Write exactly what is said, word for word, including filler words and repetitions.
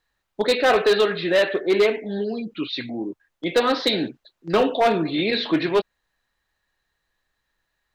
Porque, cara, o Tesouro Direto, ele é muito seguro. Então, assim, não corre o risco de você